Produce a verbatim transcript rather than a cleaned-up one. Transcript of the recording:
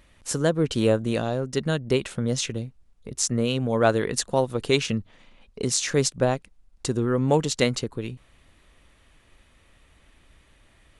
Celebrity of the Isle did not date from yesterday. Its name, or rather its qualification, is traced back to the remotest antiquity.